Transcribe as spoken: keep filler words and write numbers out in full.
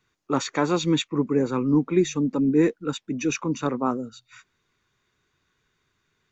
Les cases més properes al nucli són també les pitjor conservades.